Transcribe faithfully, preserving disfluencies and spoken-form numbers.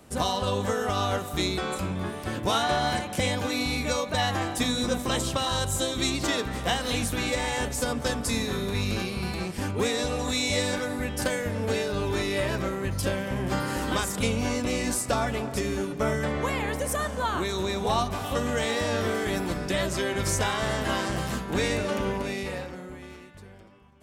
all over our feet. Why can't we go back to the flesh pots of Egypt? At least we had something to eat. Will we ever return? Will we ever return? My skin is starting to burn. Where's the sunblock? Will we walk forever in the desert of Sinai? Will we?